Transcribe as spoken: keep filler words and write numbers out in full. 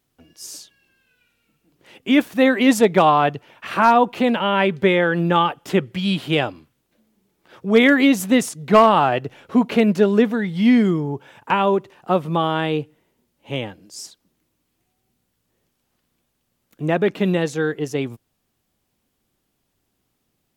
If there is a God, how can I bear not to be him? Where is this God who can deliver you out of my hands? Nebuchadnezzar is a